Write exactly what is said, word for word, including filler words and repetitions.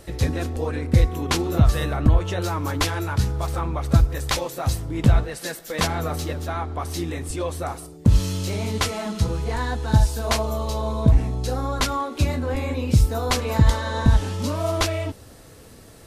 Entender por el que tú dudas. De la noche a la mañana pasan bastantes cosas, vidas desesperadas y etapas silenciosas. El tiempo ya pasó, todo quedó en historia.